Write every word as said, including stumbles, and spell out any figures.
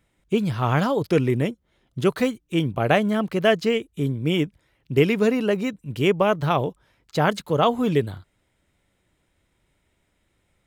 ᱤᱧ ᱦᱟᱦᱟᱲᱟᱜ ᱩᱛᱟᱹᱨ ᱞᱤᱱᱟᱹᱧ ᱡᱚᱠᱷᱮᱡ ᱤᱧ ᱵᱟᱰᱟᱭ ᱧᱟᱢ ᱠᱮᱫᱟ ᱡᱮ ᱤᱧ ᱢᱤᱫ ᱰᱮᱞᱤᱵᱷᱟᱨᱤ ᱞᱟᱹᱜᱤᱫ ᱜᱮ ᱵᱟᱨ ᱫᱷᱟᱣ ᱪᱟᱨᱡ ᱠᱚᱨᱟᱣ ᱦᱩᱭ ᱞᱮᱱᱟ ᱾